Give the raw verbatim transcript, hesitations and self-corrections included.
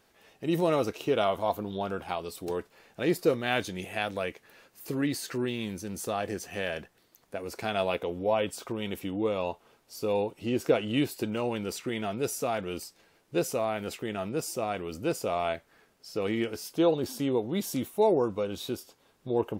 And even when I was a kid, I've often wondered how this worked. And I used to imagine he had like three screens inside his head. That was kind of like a wide screen, if you will. So he just got used to knowing the screen on this side was this eye, and the screen on this side was this eye. So he still only see what we see forward, but it's just more